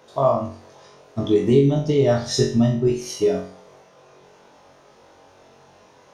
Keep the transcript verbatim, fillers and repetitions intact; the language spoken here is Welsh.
ffôn, ond dwi ddim yn deall sut mae'n gweithio.